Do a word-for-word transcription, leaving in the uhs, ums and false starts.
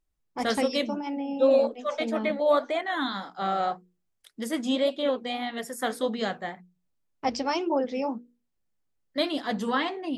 अच्छा, सरसों के ये तो मैंने जो नहीं छोटे सुना। छोटे वो होते हैं ना, अ, जैसे जीरे के होते हैं वैसे सरसों भी आता है। अजवाइन बोल रही हो? नहीं नहीं, अजवाइन नहीं।